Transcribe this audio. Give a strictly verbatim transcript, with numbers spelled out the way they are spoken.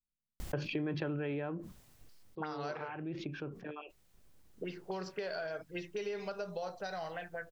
History में चल रही है अब, तो आर भी सीख सकते हो आप। इस कोर्स के इसके लिए मतलब बहुत सारे ऑनलाइन